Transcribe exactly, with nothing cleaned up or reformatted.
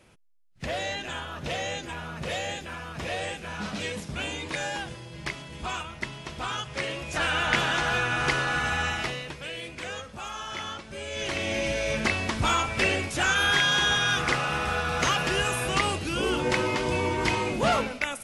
Hey now, hey now, hey now, hey now, it's finger pop, popping time. Finger popping, popping time. I feel so good. Woo!